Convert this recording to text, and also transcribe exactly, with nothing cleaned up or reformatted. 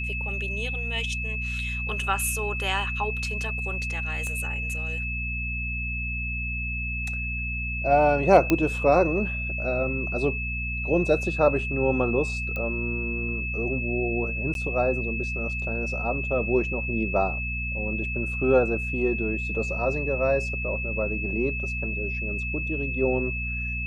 wir kombinieren möchten und was so der Haupthintergrund der Reise sein soll? Ähm, ja, gute Fragen. Ähm, also grundsätzlich habe ich nur mal Lust, ähm, irgendwo hinzureisen, so ein bisschen als kleines Abenteuer, wo ich noch nie war. Und ich bin früher sehr viel durch Südostasien gereist, habe da auch eine Weile gelebt, das kenne ich also schon ganz gut, die Region.